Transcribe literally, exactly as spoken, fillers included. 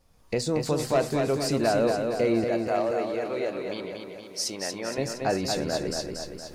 Es un fosfato hidroxilado e hidratado de hierro y aluminio, sin aniones adicionales.